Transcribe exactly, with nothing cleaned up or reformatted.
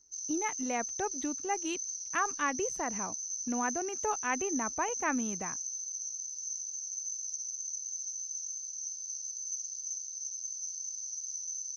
ᱤᱧᱟᱹᱜ ᱞᱮᱯᱴᱚᱯ ᱡᱩᱛ ᱞᱟᱹᱜᱤᱫ ᱟᱢ ᱟᱹᱰᱤ ᱥᱟᱨᱦᱟᱣ ᱾ ᱱᱚᱶᱟ ᱫᱚ ᱱᱤᱛᱚᱜ ᱟᱹᱰᱤ ᱱᱟᱯᱟᱭᱮ ᱠᱟᱹᱢᱤ ᱮᱫᱟ ᱾